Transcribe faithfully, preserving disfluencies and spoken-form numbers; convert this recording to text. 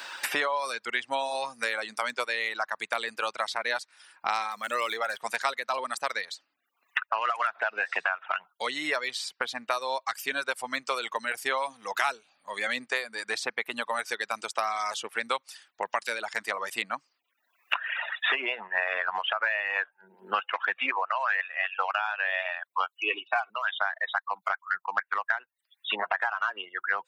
De Turismo del Ayuntamiento de la capital, entre otras áreas, a Manuel Olivares. Concejal, ¿qué tal? Buenas tardes. Hola, buenas tardes. ¿Qué tal, Fran? Hoy habéis presentado acciones de fomento del comercio local, obviamente, de, de ese pequeño comercio que tanto está sufriendo por parte de la Agencia Albaicín, ¿no? Sí, eh, como sabes, nuestro objetivo, ¿no? El, el lograr eh, pues, fidelizar, ¿no? Esa, esas compras con el comercio local sin atacar a nadie. Yo creo